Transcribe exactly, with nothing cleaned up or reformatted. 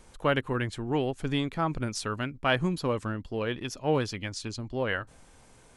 quite according to rule, for the incompetent servant, by whomsoever employed, is always against his employer.